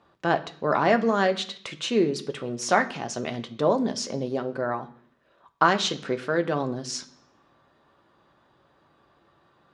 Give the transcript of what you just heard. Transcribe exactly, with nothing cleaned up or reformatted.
But were I obliged to choose between sarcasm and dullness in a young girl, I should prefer dullness.